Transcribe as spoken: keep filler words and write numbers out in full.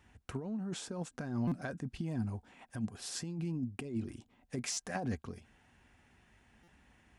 thrown herself down at the piano and was singing gaily, ecstatically.